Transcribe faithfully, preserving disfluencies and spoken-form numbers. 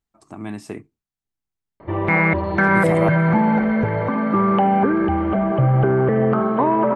También es sí. Bizarrap.